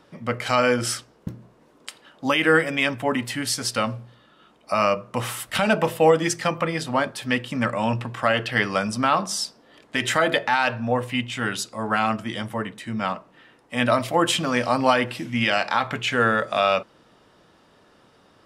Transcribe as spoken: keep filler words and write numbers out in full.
because later in the M forty-two system, uh, kind of before these companies went to making their own proprietary lens mounts, they tried to add more features around the M forty-two mount. And unfortunately, unlike the uh, Aputure uh,